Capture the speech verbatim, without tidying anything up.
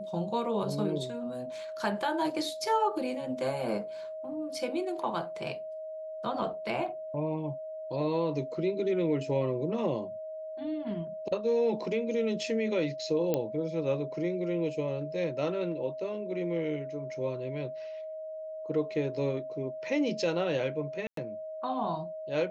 번거로워서 음, 요즘은 간단하게 수채화 그리는데, 음, 재밌는 것 같아. 넌 어때? 아, 아, 너 그림 그리는 걸 좋아하는구나. 음, 나도 그림 그리는 취미가 있어. 그래서 나도 그림 그리는 거 좋아하는데 나는 어떤 그림을 좀 좋아하냐면 그렇게 너 그 펜 있잖아. 얇은 펜. 어. 얇은